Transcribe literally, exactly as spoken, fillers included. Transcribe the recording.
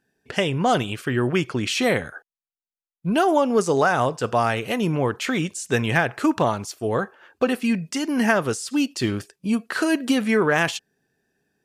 pay money for your weekly share. No one was allowed to buy any more treats than you had coupons for, but if you didn't have a sweet tooth, you could give your ration